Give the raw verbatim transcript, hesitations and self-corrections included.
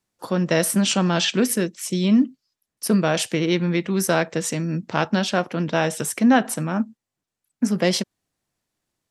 aufgrund dessen schon mal Schlüsse ziehen, zum Beispiel eben, wie du sagtest, eben Partnerschaft und da ist das Kinderzimmer. So welche